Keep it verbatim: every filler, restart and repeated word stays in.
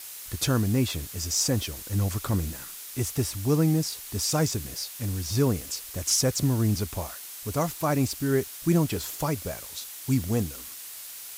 Determination is essential in overcoming them. It's this willingness, decisiveness, and resilience that sets Marines apart. With our fighting spirit, we don't just fight battles, we win them.